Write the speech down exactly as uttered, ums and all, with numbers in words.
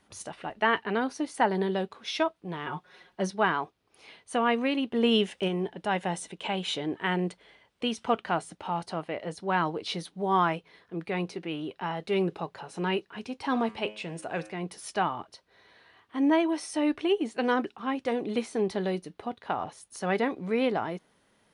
stuff like that. And I also sell in a local shop now as well. So I really believe in diversification, and these podcasts are part of it as well, which is why I'm going to be uh, doing the podcast. And I, I did tell my patrons that I was going to start, and they were so pleased. And I, I don't listen to loads of podcasts, so I don't realise